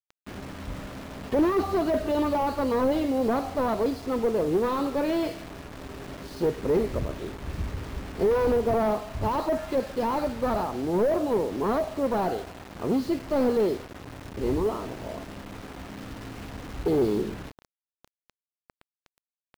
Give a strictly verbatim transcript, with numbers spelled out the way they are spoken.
पुनश्च से प्रेमजात नहीं मुँह भक्त व वैष्णव बोले अभिमान करे से प्रेम कपटी एमानकर कापट्य त्याग द्वारा मुहुर्मुहु महत्व बारे अभिषिक्त हेले प्रेम लाभ ए